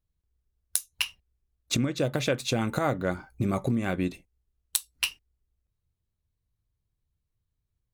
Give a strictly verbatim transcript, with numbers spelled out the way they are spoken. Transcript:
Kimwe kya kashatu kya nkaaga ni makumi abiri.